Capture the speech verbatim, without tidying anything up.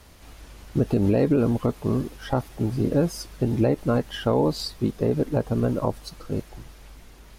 Mit dem Label im Rücken schafften sie es, in Late-Night-Shows wie David Letterman aufzutreten.